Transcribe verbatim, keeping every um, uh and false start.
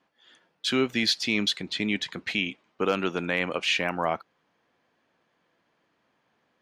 Two of these teams continue to compete, but under the name of Shamrock.